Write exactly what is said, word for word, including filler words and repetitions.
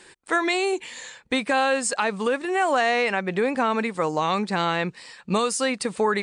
for me because I've lived in L A and I've been doing comedy for a long time, mostly to forty